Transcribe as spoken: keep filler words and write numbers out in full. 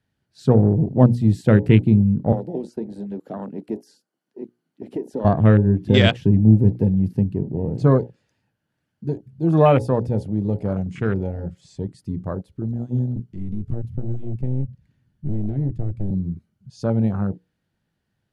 So once you start taking all those things into account, it gets it, it gets a lot harder to yeah. actually move it than you think it would. So th- there's a lot of soil tests we look at, I'm sure, that are sixty parts per million, eighty parts per million K. I mean, now you're talking seven, eight hundred